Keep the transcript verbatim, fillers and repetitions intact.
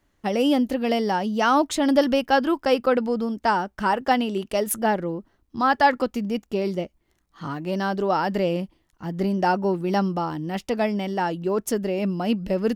ಹಳೇ ಯಂತ್ರಗಳೆಲ್ಲ ಯಾವ್ ಕ್ಷಣದಲ್ ಬೇಕಾದ್ರೂ ಕೈಕೊಡ್ಬೋದೂಂತ ಕಾರ್ಖಾನೆಲಿ ಕೆಲ್ಸಗಾರ್ರು ಮಾತಾಡ್ಕೊತಿದ್ದಿದ್ ಕೇಳ್ದೆ. ಹಾಗೇನಾದ್ರೂ ಆದ್ರೆ ಅದ್ರಿಂದಾಗೋ ವಿಳಂಬ, ನಷ್ಟಗಳ್ನೆಲ್ಲ ಯೋಚ್ಸುದ್ರೇ ಮೈ ಬೆವರುತ್ತೆ.